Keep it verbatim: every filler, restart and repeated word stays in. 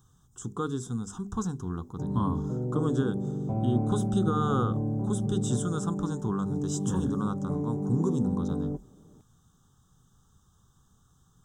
주가 지수는 삼 퍼센트 올랐거든요. 어. 그러면 이제 이 코스피가 코스피 지수는 삼 퍼센트 올랐는데 시총이 네. 늘어났다는 건 공급이 는 거잖아요.